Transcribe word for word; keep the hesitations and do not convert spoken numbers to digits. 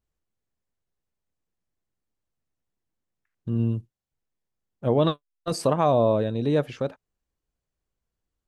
امم هو انا الصراحه يعني ليا في شويه